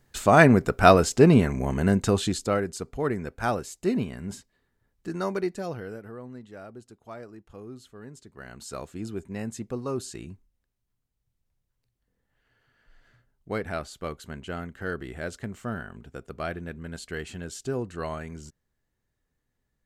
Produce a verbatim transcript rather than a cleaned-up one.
Fine with the Palestinian woman until she started supporting the Palestinians. Did nobody tell her that her only job is to quietly pose for Instagram selfies with Nancy Pelosi? White House spokesman John Kirby has confirmed that the Biden administration is still drawing